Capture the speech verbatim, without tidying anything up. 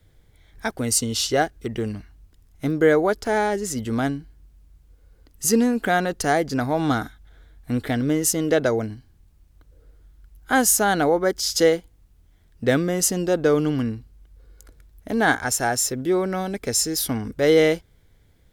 Akwansinhyia eduonu. Mbrɛwa taa dze si dwuma no. Dzin nkran no taa gyina hɔ ma nkranmansin dadaw no. Ansa na wɔbɛkyɛ dɛm mansin dadaw no mu no, na asasebew no ne kɛse som bɛyɛ